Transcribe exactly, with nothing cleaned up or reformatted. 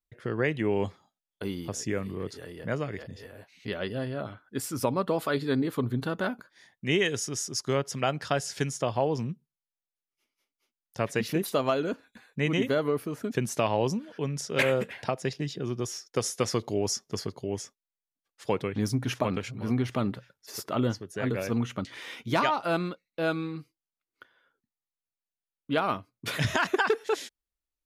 Radio ei, passieren ei, wird. Ei, ei, Mehr sage ich nicht. Ja, ja, ja. Ist Sommerdorf eigentlich in der Nähe von Winterberg? Nee, es, ist, es gehört zum Landkreis Finsterhausen. Tatsächlich. Finsterwalde? Nee, wo nee. Die Werwölfe sind? Finsterhausen. Und äh, tatsächlich, also das, das, das wird groß. Das wird groß. Freut euch. Wir sind gespannt. Wir sind gespannt. Es ist alle, das wird sehr alle geil. Zusammen gespannt. Ja, ja. ähm, ähm, ja.